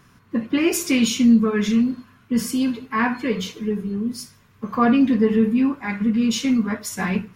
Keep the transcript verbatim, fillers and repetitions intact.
The PlayStation version received "average" reviews, according to the review aggregation website